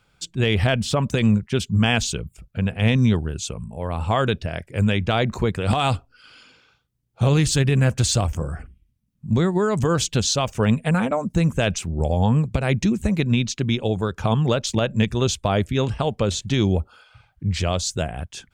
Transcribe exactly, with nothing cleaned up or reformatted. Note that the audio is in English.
They had something just massive, an aneurysm or a heart attack, and they died quickly. Ah, at least they didn't have to suffer. We're, we're averse to suffering, and I don't think that's wrong, but I do think it needs to be overcome. Let's let Nicholas Byfield help us do just that.